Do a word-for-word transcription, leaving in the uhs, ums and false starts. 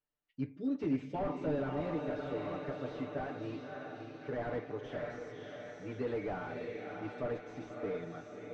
I punti di forza dell'America sono la capacità di creare processi, di delegare, di fare sistema,